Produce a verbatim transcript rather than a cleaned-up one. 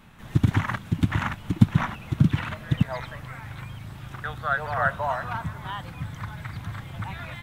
Hillside Bar. Bar.